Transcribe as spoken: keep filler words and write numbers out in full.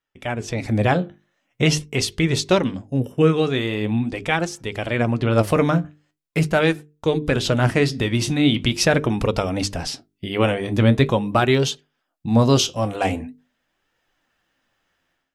Cars en general, es Speedstorm, un juego de, de cars, de carrera multiplataforma, esta vez con personajes de Disney y Pixar como protagonistas. Y bueno, evidentemente con varios modos online.